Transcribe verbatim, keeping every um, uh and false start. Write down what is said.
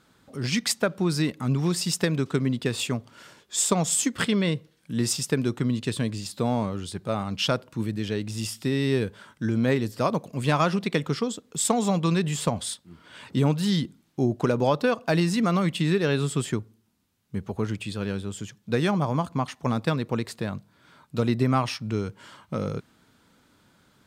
Juxtaposer un nouveau système de communication sans supprimer les systèmes de communication existants, je ne sais pas, un chat pouvait déjà exister, le mail, et cetera. Donc on vient rajouter quelque chose sans en donner du sens. Et on dit aux collaborateurs, allez-y maintenant utiliser les réseaux sociaux. Mais pourquoi j'utiliserai les réseaux sociaux? D'ailleurs, ma remarque marche pour l'interne et pour l'externe. Dans les démarches de... Euh,